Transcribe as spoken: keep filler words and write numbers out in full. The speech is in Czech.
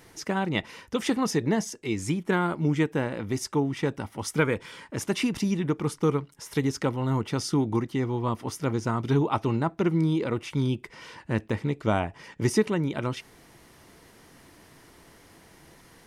tiskárně. To všechno si dnes i zítra můžete vyzkoušet v Ostravě. Stačí přijít do prostor střediska volného času Gurtějevova v Ostravě Zábřehu, a to na první ročník Technik V. Vysvětlení a další